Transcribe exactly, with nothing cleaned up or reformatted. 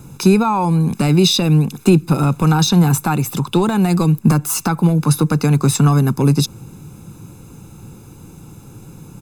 kivao da je više tip ponašanja starih struktura nego da se tako mogu postupati oni koji su novi na političkom